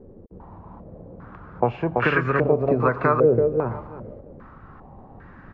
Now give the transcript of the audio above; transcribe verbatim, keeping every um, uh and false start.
Ошибка разработки заказа.